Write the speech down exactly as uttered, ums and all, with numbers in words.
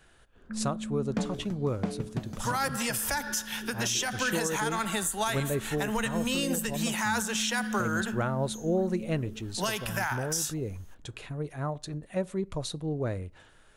Such were the touching words of the departed. Describe the effect that the shepherd has had on his life, and what it means that he has a shepherd. They must rouse all the energies like of that moral being to carry out in every possible way